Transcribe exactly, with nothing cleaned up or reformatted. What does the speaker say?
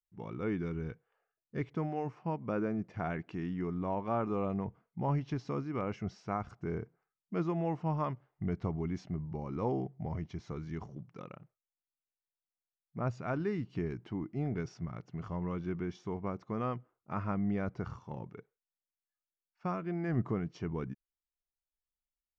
بالایی داره. اکتومورف ها بدنی ترکیبی و لاغر دارن و ماهیچه سازی براشون سخته. مزومورف ها هم متابولیسم بالا و ماهیچه سازی خوب دارن. مسئله‌ای که تو این قسمت میخوام راجع بهش صحبت کنم اهمیت خوابه. فرقی نمیکنه چه بادی